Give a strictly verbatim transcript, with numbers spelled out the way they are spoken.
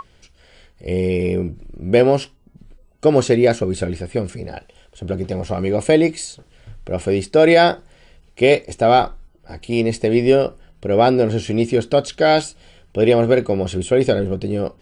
Eh, vemos cómo sería su visualización final. Por ejemplo, aquí tenemos a su amigo Félix, profe de historia, que estaba aquí en este vídeo probándonos en sus inicios Touchcast. Podríamos ver cómo se visualiza. Ahora mismo tengo